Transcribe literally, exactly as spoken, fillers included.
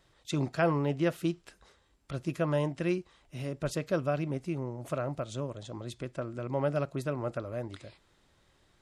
Se un canone di affitto praticamente eh, perché il vari metti un franco per ora, insomma, rispetto al, dal momento dell'acquisto al momento della vendita.